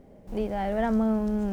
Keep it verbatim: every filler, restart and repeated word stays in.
ดีใจด้วยนะมึง